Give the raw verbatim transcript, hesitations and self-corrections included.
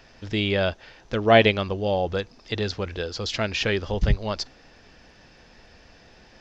the uh, the writing on the wall, but it is what it is. I was trying to show you the whole thing at once.